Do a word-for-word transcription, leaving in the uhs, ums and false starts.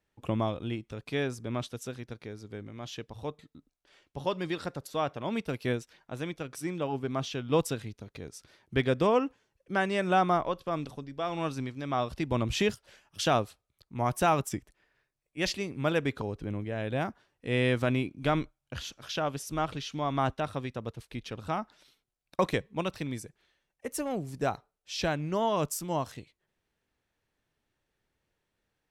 כלומר, להתרכז במה שאתה צריך להתרכז, ובמה שפחות פחות מביא לך את התשואה, אתה לא מתרכז, אז הם מתרכזים לרוב במה שלא צריך להתרכז. בגדול, מעניין למה, עוד פעם, אנחנו דיברנו על זה מבנה מערכתי, בוא נמשיך. עכשיו, מועצה ארצית. יש לי מלא ביקורות בנוגע אליה, ואני גם עכשיו אשמח לשמוע מה אתה חווית בתפקיד שלך. אוקיי, בוא נתחיל מזה. עצם העובדה שהנוער עצמו, אחי,